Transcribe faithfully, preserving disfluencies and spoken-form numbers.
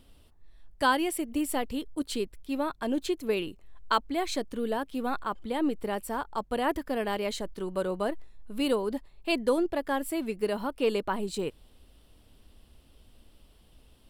कार्यसिद्धीसाठी उचित किंवा अनुचित वेळी आपल्या शत्रूला किंवा आपल्या मित्राचा अपराध करणाऱ्या शत्रूबरोबर विरोध हे दोन प्रकारचे विग्रह केले पाहिजेत.